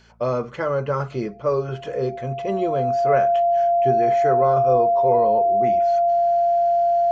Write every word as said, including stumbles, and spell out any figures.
of Karadake posed a continuing threat to the Shiraho coral reef.